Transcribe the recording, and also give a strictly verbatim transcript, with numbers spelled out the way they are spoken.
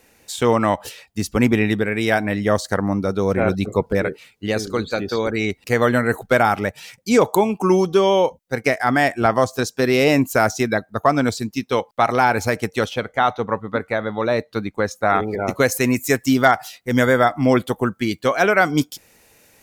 sono disponibili in libreria negli Oscar Mondadori, certo, lo dico per sì, gli ascoltatori sì, sì. che vogliono recuperarle. Io concludo, perché a me la vostra esperienza, sì, da, da quando ne ho sentito parlare, sai che ti ho cercato proprio perché avevo letto di questa, di questa iniziativa che mi aveva molto colpito. E allora mi